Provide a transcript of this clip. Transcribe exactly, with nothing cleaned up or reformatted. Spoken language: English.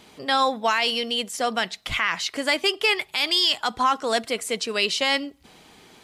know why you need so much cash, because I think in any apocalyptic situation,